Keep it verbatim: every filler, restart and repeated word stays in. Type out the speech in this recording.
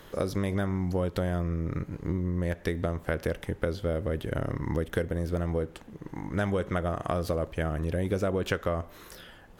az még nem volt olyan mértékben feltérképezve, vagy, vagy körbenézve nem volt, nem volt meg az alapja annyira. Igazából csak a